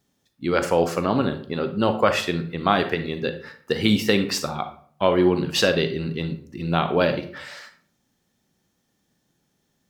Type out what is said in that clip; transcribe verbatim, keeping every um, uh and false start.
U F O phenomenon. You know, no question, in my opinion, that that he thinks that, or he wouldn't have said it in in in that way.